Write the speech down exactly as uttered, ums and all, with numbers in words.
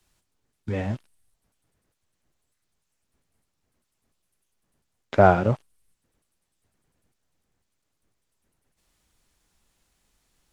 Bien, claro.